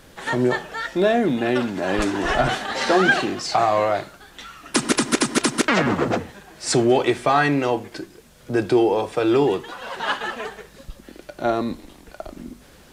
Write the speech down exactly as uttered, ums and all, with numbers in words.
From your... No, no, no. Uh, donkeys. Oh, all right. So what if I knocked the door of a lord? Um...